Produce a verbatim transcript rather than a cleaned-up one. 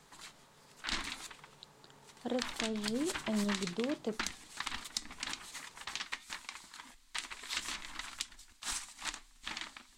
Расскажи анекдоты.